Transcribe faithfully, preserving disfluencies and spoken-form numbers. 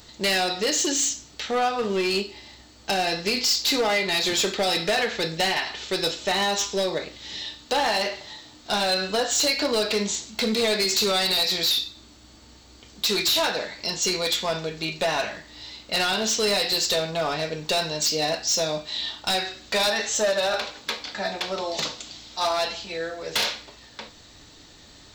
Now this is probably, uh, these two ionizers are probably better for that, for the fast flow rate. But uh, let's take a look and compare these two ionizers to each other and see which one would be better. And honestly, I just don't know. I haven't done this yet, so I've got it set up kind of a little odd here with